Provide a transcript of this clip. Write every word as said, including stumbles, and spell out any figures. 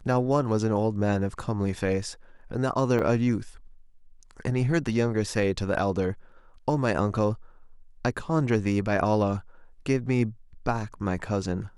Now one was an old man of comely face, and the other a youth. And he heard the younger say to the elder, O my uncle, I conjure thee by Allah, give me back my cousin.